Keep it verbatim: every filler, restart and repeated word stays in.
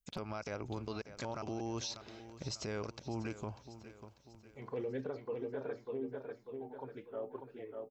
tomar algún tipo de autobús, este público. En Colombia transporte es un poco complicado porque